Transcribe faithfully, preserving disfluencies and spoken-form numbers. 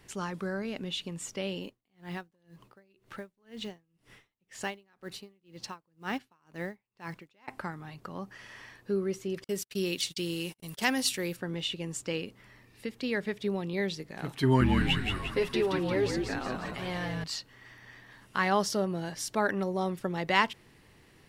Library at Michigan State, and I have the great privilege and exciting opportunity to talk with my father, Doctor Jack Carmichael, who received his P H D in chemistry from Michigan State fifty or fifty-one years ago. fifty-one years ago. fifty-one years ago. And I also am a Spartan alum from my bachelor's.